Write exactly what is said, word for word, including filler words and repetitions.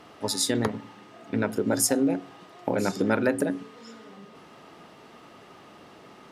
posición en, en la primera celda o en la primera letra.